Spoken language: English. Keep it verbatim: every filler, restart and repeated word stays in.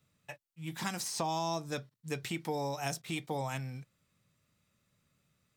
you kind of saw the the people as people, and